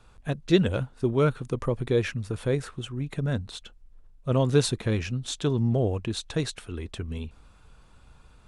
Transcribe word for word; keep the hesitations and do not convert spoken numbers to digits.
At dinner the work of the propagation of the faith was recommenced, and on this occasion still more distastefully to me.